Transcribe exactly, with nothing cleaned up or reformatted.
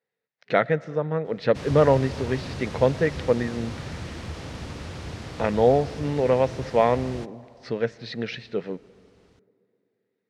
Gar keinen Zusammenhang und ich habe immer noch nicht so richtig den Kontext von diesen Annoncen oder was das waren zur restlichen Geschichte.